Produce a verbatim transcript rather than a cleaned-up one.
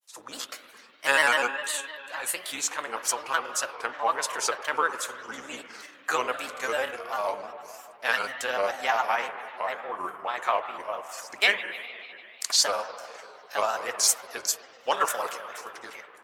It's a week, and I think he's coming up sometime in September, August or September. It's really gonna be good. Um, and uh, yeah, I, I ordered my copy of the game. So uh, it's it's wonderful. I can't wait for it to get here.